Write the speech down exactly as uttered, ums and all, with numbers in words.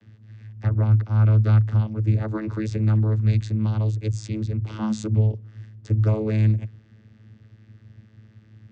At rock auto dot com, with the ever-increasing number of makes and models, it seems impossible to go in